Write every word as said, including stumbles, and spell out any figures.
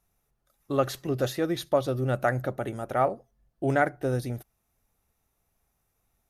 L'explotació disposa d'una tanca perimetral, un arc de desinfecció